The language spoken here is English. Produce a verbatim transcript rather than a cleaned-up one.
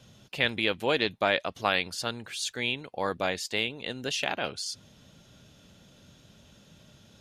can be avoided by applying sunscreen or by staying in the shadows.